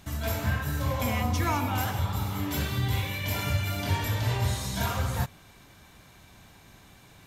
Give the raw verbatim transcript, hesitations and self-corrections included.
and drama.